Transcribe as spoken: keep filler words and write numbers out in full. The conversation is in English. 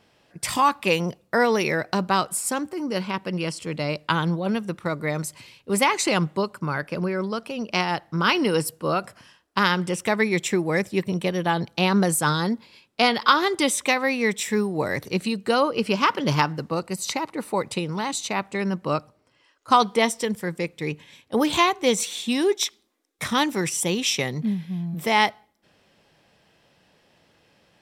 talking earlier about something that happened yesterday on one of the programs. It was actually on Bookmark, and we were looking at my newest book, um, Discover Your True Worth. You can get it on Amazon. And on Discover Your True Worth, if you go, if you happen to have the book, it's chapter fourteen, last chapter in the book, called Destined for Victory. And we had this huge conversation mm-hmm. that